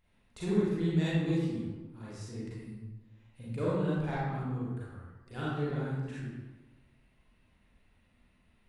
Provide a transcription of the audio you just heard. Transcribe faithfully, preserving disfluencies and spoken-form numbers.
Two or three men with you, I say to him, and go and unpack my motor car down there behind the tree.